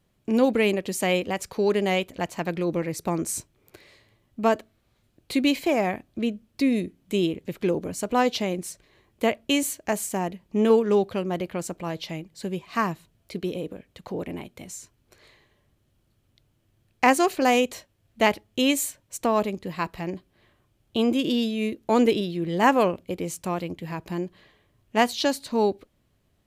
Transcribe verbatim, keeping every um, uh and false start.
no-brainer to say, let's coordinate, let's have a global response. But to be fair, we do deal with global supply chains. There is, as said, no local medical supply chain, so we have to be able to coordinate this. As of late, that is starting to happen. In the E U, on the E U level, it is starting to happen. Let's just hope